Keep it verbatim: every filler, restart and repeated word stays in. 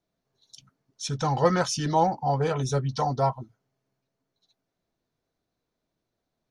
C'est un remerciement envers les habitants d'Arles.